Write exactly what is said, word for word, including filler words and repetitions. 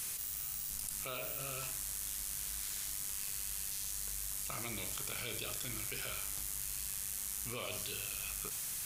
فعملنا القطع هذه، أعطينا فيها بعد